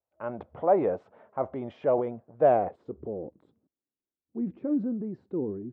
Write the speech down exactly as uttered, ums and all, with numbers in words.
and players have been showing their support. We've chosen these stories